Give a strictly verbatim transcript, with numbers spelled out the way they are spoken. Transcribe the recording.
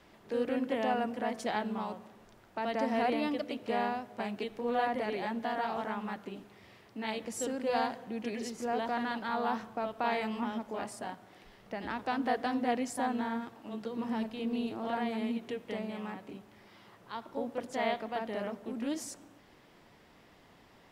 turun ke dalam kerajaan maut. Pada hari yang ketiga, bangkit pula dari antara orang mati, naik ke surga, duduk di sebelah kanan Allah Bapa yang Maha Kuasa, dan akan datang dari sana untuk menghakimi orang yang hidup dan yang mati. Aku percaya kepada Roh Kudus,